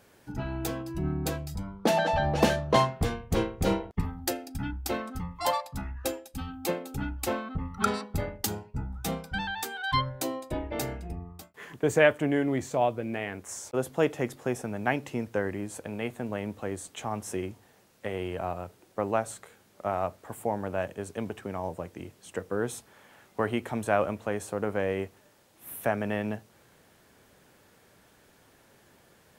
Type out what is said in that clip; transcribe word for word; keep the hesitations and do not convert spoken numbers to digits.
This afternoon we saw The Nance. This play takes place in the nineteen thirties, and Nathan Lane plays Chauncey, a uh, burlesque uh, performer that is in between all of like the strippers, where he comes out and plays sort of a feminine,